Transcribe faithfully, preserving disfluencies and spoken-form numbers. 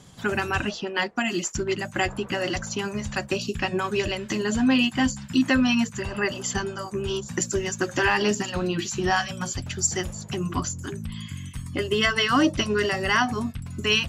Programa Regional para el Estudio y la Práctica de la Acción Estratégica No Violenta en las Américas, y también estoy realizando mis estudios doctorales en la Universidad de Massachusetts en Boston. El día de hoy tengo el agrado de